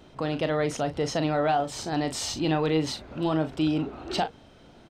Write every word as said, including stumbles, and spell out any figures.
going to get a race like this anywhere else, and it's, you know, it is one of the cha